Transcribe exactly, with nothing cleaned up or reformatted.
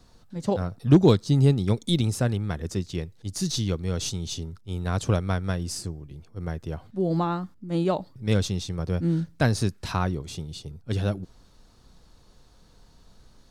没错。那如果今天你用一零三零买的这间，你自己有没有信心你拿出来卖卖一四五零会卖掉？我吗？没有，没有信心嘛，对、嗯、但是他有信心，而且他在